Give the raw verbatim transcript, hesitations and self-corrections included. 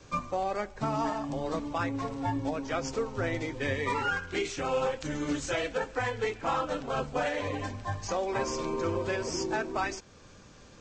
For a car or a bike or just a rainy day, be sure to save the friendly Commonwealth way. So listen to this advice.